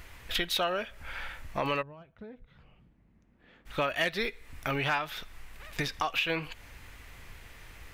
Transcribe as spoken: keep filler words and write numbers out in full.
Sorry, I'm going to right click, go edit, and we have this option